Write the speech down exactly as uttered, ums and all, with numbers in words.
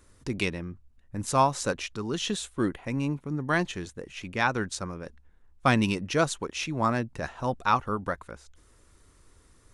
to get him, and saw such delicious fruit hanging from the branches that she gathered some of it, finding it just what she wanted to help out her breakfast.